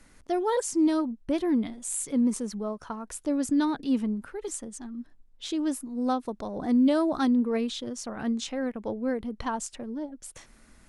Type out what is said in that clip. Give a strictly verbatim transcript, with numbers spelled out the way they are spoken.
There was no bitterness in Missus Wilcox. There was not even criticism. She was lovable, and no ungracious or uncharitable word had passed her lips.